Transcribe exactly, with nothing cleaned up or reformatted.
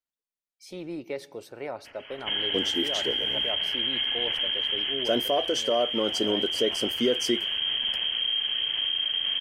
C V-Keskus reastab enamlevinud und Schriftstellerin. Er peab C V-d koostades või uuendades. Sein Vater starb neunzehnhundertsechsundvierzig